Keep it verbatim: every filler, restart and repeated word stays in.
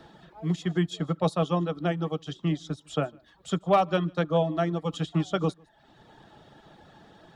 musi być wyposażone w najnowocześniejszy sprzęt. Przykładem tego najnowocześniejszego